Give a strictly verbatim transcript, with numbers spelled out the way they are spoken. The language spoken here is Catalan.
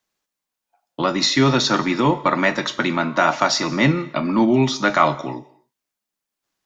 L'edició de servidor permet experimentar fàcilment amb núvols de càlcul.